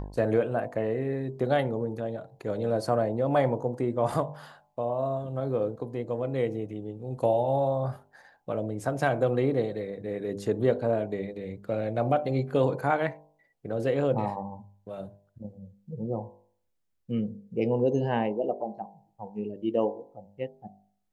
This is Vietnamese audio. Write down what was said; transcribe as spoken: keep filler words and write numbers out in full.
rèn luyện lại cái tiếng Anh của mình thôi anh ạ, kiểu như là sau này nhỡ may mà công ty có có nói gở công ty có vấn đề gì thì mình cũng có gọi là mình sẵn sàng tâm lý để để để để chuyển việc hay là để để coi nắm bắt những cái cơ hội khác ấy thì nó dễ hơn nhỉ. Ờ, Vâng. ừ, đúng rồi. Ừ. Cái ngôn ngữ thứ hai rất là quan trọng, hầu như là đi đâu cũng cần thiết phải